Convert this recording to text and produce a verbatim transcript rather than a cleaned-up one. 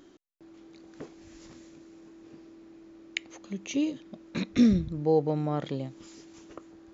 включи боба марли